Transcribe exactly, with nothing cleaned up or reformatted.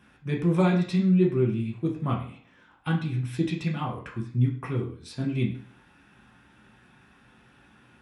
They provided him liberally with money, and even fitted him out with new clothes and linen.